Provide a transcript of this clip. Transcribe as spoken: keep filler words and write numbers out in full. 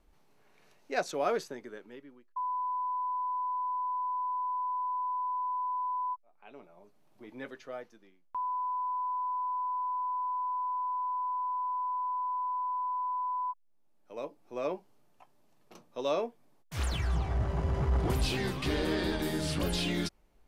Yeah, so I was thinking that maybe we, I don't know, we've never tried to the Hello? Hello? Hello? What you get is what you